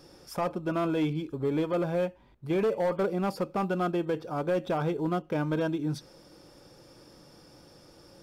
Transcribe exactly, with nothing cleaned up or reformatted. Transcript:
ਸੱਤ ਦਿਨਾਂ ਲਈ ਹੀ ਅਵੇਲੇਬਲ ਹੈ। ਜਿਹੜੇ ਆਰਡਰ ਇਹਨਾਂ ਸੱਤਾਂ ਦਿਨਾਂ ਦੇ ਵਿੱਚ ਆ ਗਏ, ਚਾਹੇ ਉਹਨਾਂ ਕੈਮਰਿਆਂ ਦੀ